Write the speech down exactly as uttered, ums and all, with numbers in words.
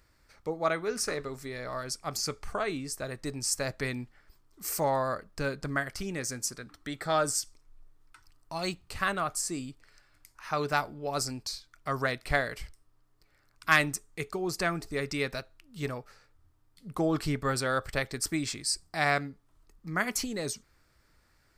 But what I will say about V A R is I'm surprised that it didn't step in for the, the Martinez incident, because I cannot see how that wasn't a red card. And it goes down to the idea that, you know, goalkeepers are a protected species. Um, Martinez